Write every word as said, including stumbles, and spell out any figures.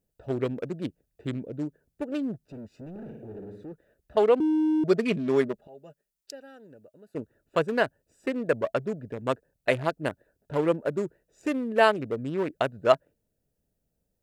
ꯊꯧꯔꯝ ꯑꯗꯨꯒꯤ ꯊꯤꯝ ꯑꯗꯨ ꯄꯨꯛꯅꯤꯡ ꯆꯤꯡꯁꯤꯟꯅꯤꯡꯉꯥꯏ ꯑꯣꯏꯔꯕꯁꯨ ꯊꯧꯔꯝ ꯍꯧꯕꯗꯒꯤ ꯂꯣꯏꯕ ꯐꯥꯎꯕ ꯆꯔꯥꯡꯅꯕ ꯑꯃꯁꯨꯡ ꯐꯖꯅ ꯁꯤꯟꯗꯕ ꯑꯗꯨꯒꯤꯗꯃꯛ ꯑꯩꯍꯥꯛꯅ ꯊꯧꯔꯝ ꯑꯗꯨ ꯁꯤꯟ-ꯂꯥꯡꯂꯤꯕ ꯃꯤꯑꯣꯏ ꯑꯗꯨꯗ